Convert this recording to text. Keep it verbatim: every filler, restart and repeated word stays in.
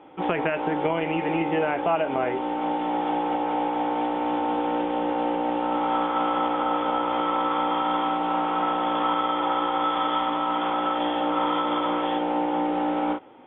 Looks like that's going even easier than I thought it might.